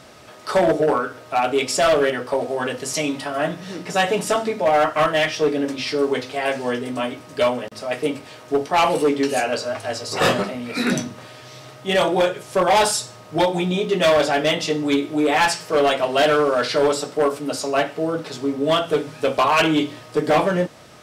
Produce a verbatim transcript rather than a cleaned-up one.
cohort, uh, the accelerator cohort at the same time, because I think some people are, aren't actually going to be sure which category they might go in. So I think we'll probably do that as a, as a simultaneous thing. You know, what for us, what we need to know, as I mentioned, we, we asked for like a letter or a show of support from the select board because we want the, the body, the governance